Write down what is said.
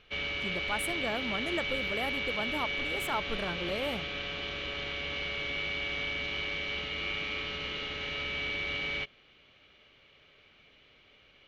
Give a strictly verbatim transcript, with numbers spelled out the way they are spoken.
இந்த பசங்க மண்ணுல போய் விளையாடிட்டு வந்து அப்படியே சாப்பிடுறாங்களே.